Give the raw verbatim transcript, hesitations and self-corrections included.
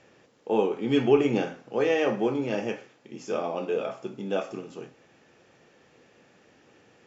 oh you mean bowling ah oh ya ya bowling I have is uh on the after in the afternoon sorry